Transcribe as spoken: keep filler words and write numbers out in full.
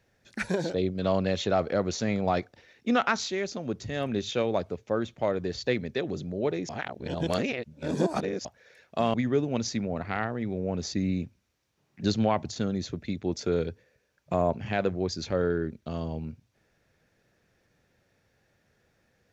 statement on that shit I've ever seen. Like, you know, I shared something with Tim that showed like the first part of this statement. There was more. They said, we don't money. Um, we really want to see more in hiring. We want to see just more opportunities for people to um, have their voices heard. Um,